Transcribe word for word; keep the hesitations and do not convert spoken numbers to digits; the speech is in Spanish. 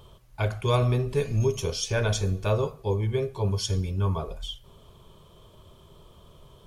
Actualmente muchos se han asentado o viven como seminómadas.